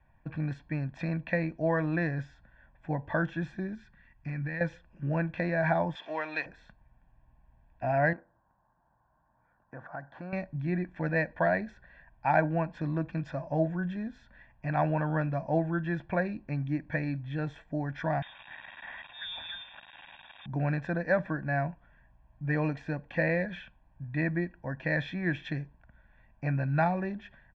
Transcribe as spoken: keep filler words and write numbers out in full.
looking to spend ten K or less for purchases, and that's one K a house or less. All right. If I can't get it for that price, I want to look into overages, and I want to run the overages play and get paid just for trying. Going into the effort now, they'll accept cash, debit, or cashier's check. And the knowledge